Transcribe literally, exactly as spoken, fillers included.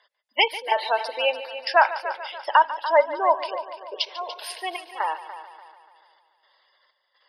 This led her to being contracted to advertise Norkin, which helped thinning hair.